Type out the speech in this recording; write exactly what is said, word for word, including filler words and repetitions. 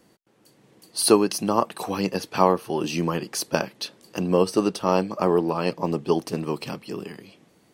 So it's not quite as powerful as you might expect, and most of the time I rely on the built-in vocabulary.